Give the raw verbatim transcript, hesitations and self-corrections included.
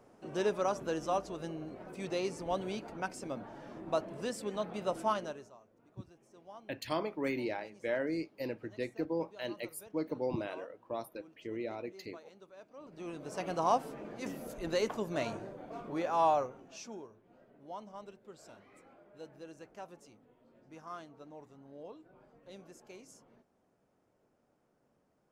Deliver us the results within a few days, one week maximum. But this will not be the final result. Because it's the one Atomic radii vary in a predictable and explicable manner across the periodic table. By end of April, during the second half, if in the eighth of May we are sure one hundred percent that there is a cavity behind the northern wall, in this case,